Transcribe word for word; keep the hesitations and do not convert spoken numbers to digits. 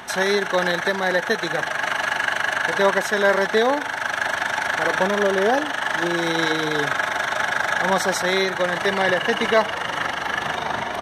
Seguir con el tema de la estética. Yo tengo que hacer el R T O para ponerlo legal y vamos a seguir con el tema de la estética.